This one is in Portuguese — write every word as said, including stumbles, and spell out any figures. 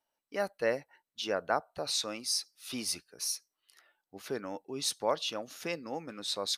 e até de adaptações físicas. O, fenô- o esporte é um fenômeno